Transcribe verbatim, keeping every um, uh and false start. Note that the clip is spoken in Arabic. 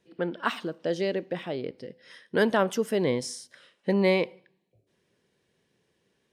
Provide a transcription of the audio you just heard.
من أحلى التجارب بحياتي إنه أنت عم تشوفي ناس هن